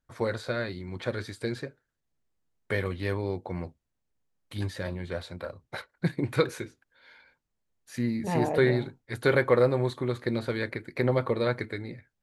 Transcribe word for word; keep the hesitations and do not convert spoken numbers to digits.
fuerza y mucha resistencia, pero llevo como quince años ya sentado. Entonces, sí, sí Ah, ya. estoy, estoy recordando músculos que no sabía que, te- que no me acordaba que tenía.